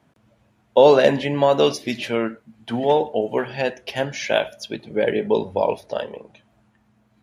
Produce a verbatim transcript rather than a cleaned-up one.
All engine models featured dual overhead camshafts with variable valve timing.